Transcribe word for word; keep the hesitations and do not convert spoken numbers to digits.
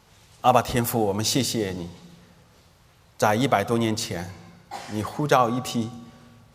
阿爸天父，我们谢谢你，在一百多年前，你呼召一批